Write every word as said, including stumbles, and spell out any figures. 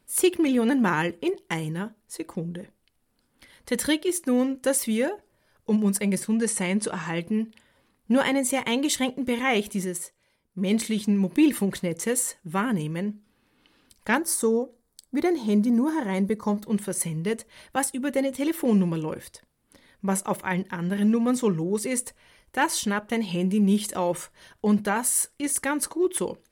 zig Millionen Mal in einer Sekunde. Der Trick ist nun, dass wir, um uns ein gesundes Sein zu erhalten, nur einen sehr eingeschränkten Bereich dieses menschlichen Mobilfunknetzes wahrnehmen, ganz so, wie dein Handy nur hereinbekommt und versendet, was über deine Telefonnummer läuft. Was auf allen anderen Nummern so los ist, das schnappt dein Handy nicht auf und das ist ganz gut so,